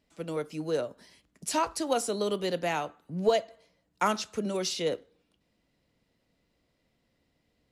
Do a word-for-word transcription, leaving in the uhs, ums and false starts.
entrepreneur, if you will. Talk to us a little bit about what entrepreneurship